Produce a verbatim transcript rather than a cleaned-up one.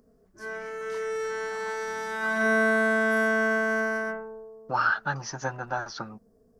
哇，那你是真的大孙。